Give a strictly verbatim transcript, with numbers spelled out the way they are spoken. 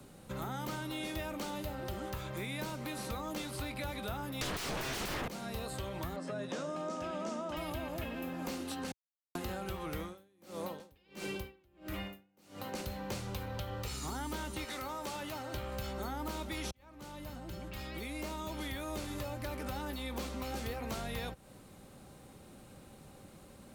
Она неверная и от бессонницы когда-нибудь с ума сойдет. Я люблю ее. Она тигровая, она пещерная, и я убью ее когда-нибудь, наверное.